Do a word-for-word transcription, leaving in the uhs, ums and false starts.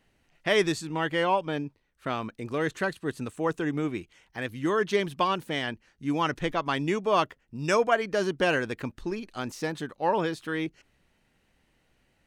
Hey, this is Mark A. Altman from Inglourious Treksperts in the four thirty movie. And if you're a James Bond fan, you want to pick up my new book, Nobody Does It Better, The Complete Uncensored Oral History